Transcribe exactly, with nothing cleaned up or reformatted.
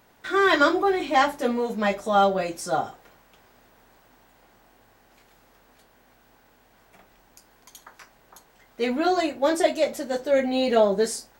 Time, I'm going to have to move my claw weights up. They really, once I get to the third needle, this